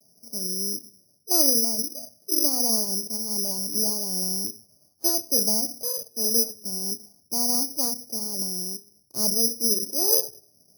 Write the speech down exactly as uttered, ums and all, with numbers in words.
돈 ولی من هیچی ندارم که همراه بیاورم. هرچه داشتم فروختم و مصرف کردم. ابوسیر گفت